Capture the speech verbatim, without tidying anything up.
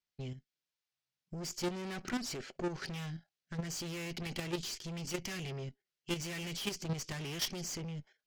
У стены напротив кухня. Она сияет металлическими деталями, идеально чистыми столешницами,